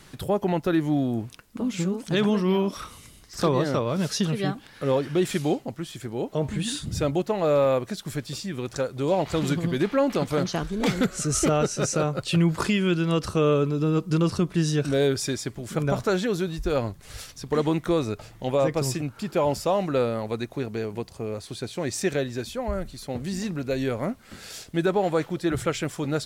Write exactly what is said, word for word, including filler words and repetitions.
Les trois, comment allez-vous ? Bonjour. Et bonjour. Ça va, ça va, merci Jean-Philippe. Alors, bah, il fait beau, en plus, il fait beau. En plus. C'est un beau temps. Euh... Qu'est-ce que vous faites ici ? Vous êtes dehors en train de vous occuper des plantes, enfin. En train de jardiner. C'est ça, c'est ça. Tu nous prives de notre, euh, de, notre, de notre plaisir. Mais c'est, c'est pour vous faire non. partager aux auditeurs. C'est pour la bonne cause. On va Exactement. passer une petite heure ensemble. On va découvrir ben, votre association et ses réalisations, hein, qui sont visibles d'ailleurs. Hein. Mais d'abord, on va écouter le Flash Info national.